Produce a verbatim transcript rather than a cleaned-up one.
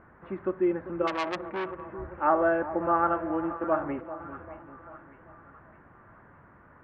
čistoty, nesundává vosky, ale pomáhá nám uvolnit třeba hmyz.